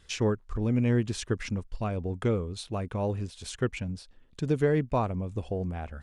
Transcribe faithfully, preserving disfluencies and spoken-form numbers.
short preliminary description of Pliable goes, like all his descriptions, to the very bottom of the whole matter.